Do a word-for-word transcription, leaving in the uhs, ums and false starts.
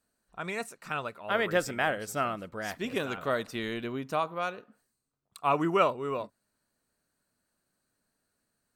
I mean, that's kind of like all. I mean, it doesn't matter. It's not on the bracket. Speaking of the criteria, did we talk about it? Uh, we will. We will.